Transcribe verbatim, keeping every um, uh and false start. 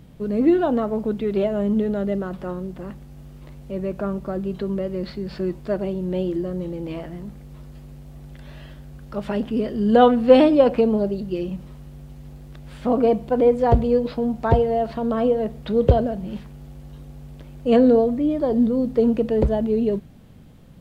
Una nuova cultura in una de matanta. E ve canca di tumbere su su tre mail ne meneren. Che fai che la veglia che morì. Fore presa di un paio di famiglie tutta la notte. E allora dire l'ultimo che presa di io